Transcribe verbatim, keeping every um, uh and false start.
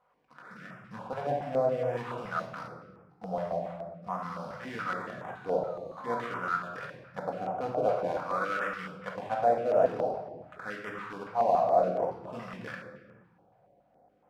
これが非常にやりそうになったと思います。あの、技術みたいなことを強くするので、やっぱサポートだったら我々に、やっぱ社会課題を解決するパワーがあると信じて、